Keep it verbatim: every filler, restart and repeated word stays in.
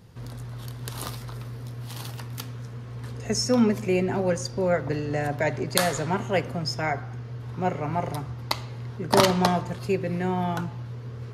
تحسون مثلي ان اول اسبوع بعد اجازة مرة يكون صعب، مرة مرة القومة وترتيب النوم.